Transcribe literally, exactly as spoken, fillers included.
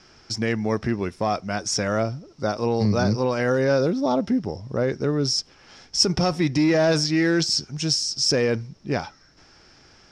name more people he fought. Matt Serra, that little mm-hmm. that little area. There's a lot of people, right? There was some Puffy Diaz years. I'm just saying, yeah.